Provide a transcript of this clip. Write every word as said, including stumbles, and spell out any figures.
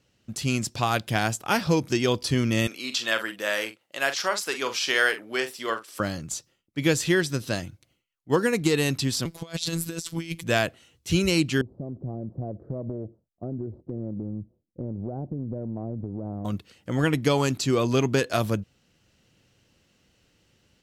Teens podcast. I hope that you'll tune in each and every day, and I trust that you'll share it with your friends. Because here's the thing. We're going to get into some questions this week that teenagers sometimes have trouble understanding and wrapping their minds around. And we're going to go into a little bit of a